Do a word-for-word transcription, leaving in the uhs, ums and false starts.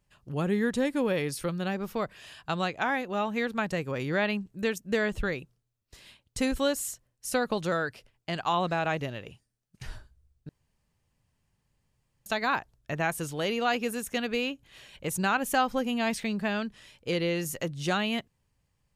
what are your takeaways from the night before? I'm like, all right, well, here's my takeaway. You ready? There's There are three. Toothless, circle jerk, and all about identity. That's what I got. And that's as ladylike as it's going to be. It's not a self-licking ice cream cone. It is a giant